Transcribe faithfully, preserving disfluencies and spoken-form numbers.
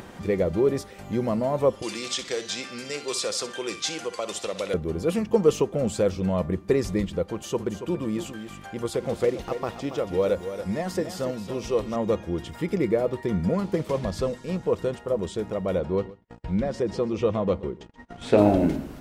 entregadores e uma nova política de negociação coletiva para os trabalhadores. A gente conversou com o Sérgio Nobre, presidente da C U T, sobre tudo isso e você confere a partir de agora nessa edição do Jornal da C U T. Fique ligado, tem muita informação importante para você, trabalhador, nessa edição do Jornal da C U T. São